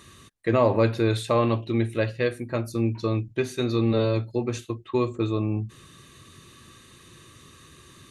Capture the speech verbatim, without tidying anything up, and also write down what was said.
Genau, wollte schauen, ob du mir vielleicht helfen kannst und so ein bisschen so eine grobe Struktur für so ein